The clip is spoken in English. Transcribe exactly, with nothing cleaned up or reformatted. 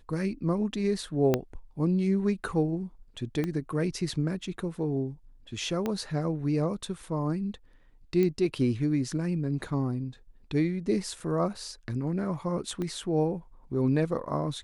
Great Moldius Warp, on you we call, to do the greatest magic of all, to show us how we are to find dear Dicky who is lame and kind. Do this for us, and on our hearts we swore, we'll never ask